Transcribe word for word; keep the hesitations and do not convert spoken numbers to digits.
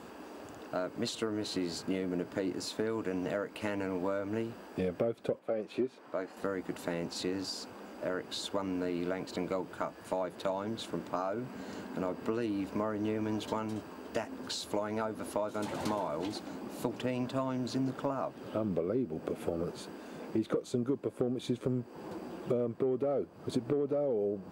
Uh, Mister and Missus Newman of Petersfield and Eric Cannon of Wormley. Yeah, both top fanciers. Both very good fanciers. Eric's won the Langston Gold Cup five times from Poe, and I believe Murray Newman's won Dax flying over five hundred miles fourteen times in the club. Unbelievable performance. He's got some good performances from um, Bordeaux. Was it Bordeaux or